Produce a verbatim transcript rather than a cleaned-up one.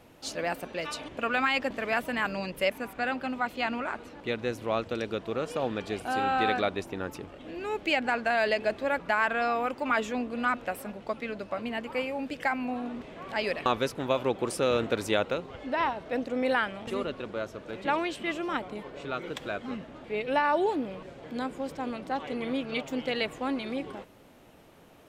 și trebuia să plece. Problema e că trebuia să ne anunțe, să sperăm că nu va fi anulat. Pierdeți vreo altă legătură sau mergeți uh, direct la destinație? Nu pierd altă legătură, dar oricum ajung noaptea, sunt cu copilul după mine, adică e un pic cam aiurea. Aveți cumva vreo cursă întârziată? Da, pentru Milano. Ce oră trebuia să plece? La unsprezece jumate. Și la cât pleacă? La unu. N-a fost anunțat nimic, niciun telefon, nimic.